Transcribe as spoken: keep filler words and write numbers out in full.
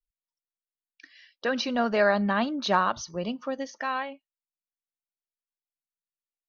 Don't you know there are nine jobs waiting for this guy?